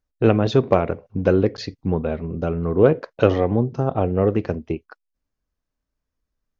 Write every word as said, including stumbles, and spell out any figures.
La major part del lèxic modern del noruec es remunta al nòrdic antic.